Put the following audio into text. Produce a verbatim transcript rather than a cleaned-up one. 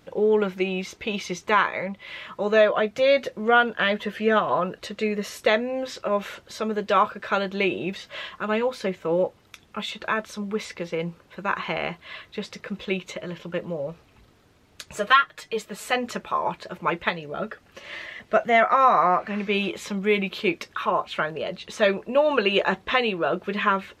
all of these pieces down, although I did run out of yarn to do the stems of some of the darker coloured leaves, and I also thought I should add some whiskers in for that hair just to complete it a little bit more. So that is the centre part of my penny rug, but there are going to be some really cute hearts around the edge. So normally a penny rug would have